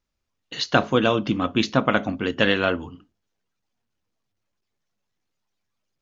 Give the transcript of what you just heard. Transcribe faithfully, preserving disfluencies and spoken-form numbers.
Esta fue la última pista para completar el álbum.